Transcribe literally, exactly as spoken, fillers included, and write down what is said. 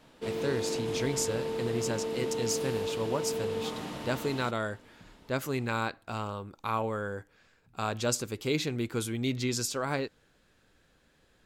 I thirst. He drinks it, and then he says, "It is finished." Well, what's finished? Definitely not our, definitely not um, our uh, justification, because we need Jesus to rise.